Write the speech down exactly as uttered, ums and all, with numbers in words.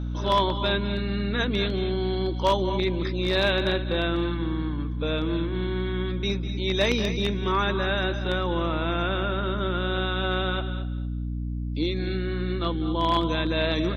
خافن من قوم خيانة فانبذ إليهم على سواء إن الله لا